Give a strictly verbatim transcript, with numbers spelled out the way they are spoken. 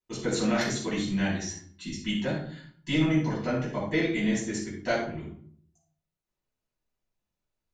Los personajes originales, Chispita, tiene un importante papel en este espectáculo.